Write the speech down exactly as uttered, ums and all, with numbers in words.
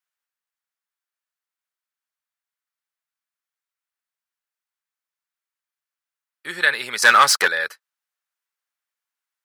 Yhden ihmisen askeleet.